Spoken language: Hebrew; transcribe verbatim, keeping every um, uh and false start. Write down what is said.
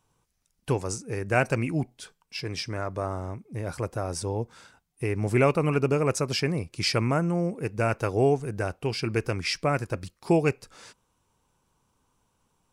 טוב, אז דעת המיעוט שנשמעה בהחלטה הזו, מובילה אותנו לדבר על הצד השני, כי שמענו את דעת הרוב, את דעתו של בית המשפט, את הביקורת